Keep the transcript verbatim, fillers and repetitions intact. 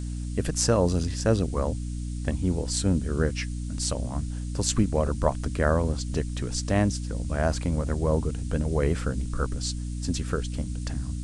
If it sells as he says it will, then he will soon be rich, and so on, till Sweetwater brought the garrulous Dick to a standstill by asking whether Wellgood had been away for any purpose since he first came to town.